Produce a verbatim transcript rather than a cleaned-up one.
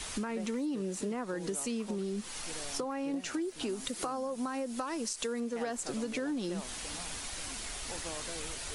My dreams never deceive me, so I entreat you to follow my advice during the rest of the journey.